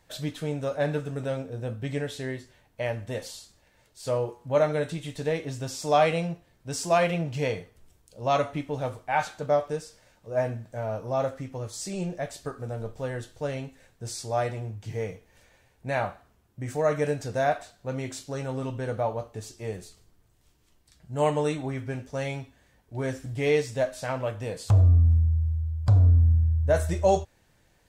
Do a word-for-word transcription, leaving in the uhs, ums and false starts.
between the end of the, the beginner series and this. So what I'm going to teach you today is the sliding, the sliding ge. A lot of people have asked about this, and uh, a lot of people have seen expert mridanga players playing the sliding ge. Now, before I get into that, let me explain a little bit about what this is. Normally, we've been playing with ges that sound like this. That's the open.